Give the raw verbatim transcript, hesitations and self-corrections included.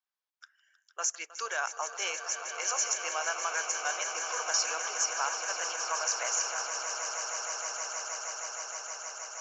L'escriptura, el text, és el sistema d'emmagatzemament d'informació principal que tenim com a espècie.